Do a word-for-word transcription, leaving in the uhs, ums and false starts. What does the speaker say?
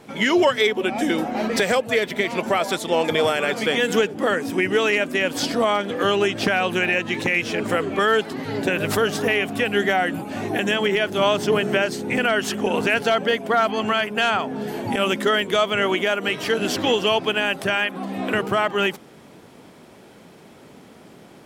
you were able to do to help the educational process along in the Illini State? It begins with birth. We really have to have strong early childhood education from birth to the first day of kindergarten, and then we have to also invest in our schools. That's our big problem right now. You know, the current governor, we got to make sure the schools open on time and are properly